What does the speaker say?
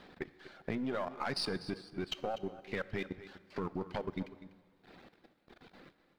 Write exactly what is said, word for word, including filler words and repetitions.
And, you know, I said this, this fall campaign for Republican